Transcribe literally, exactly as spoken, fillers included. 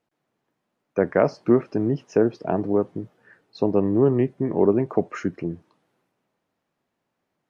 Der Gast durfte nicht selbst antworten, sondern nur nicken oder den Kopf schütteln.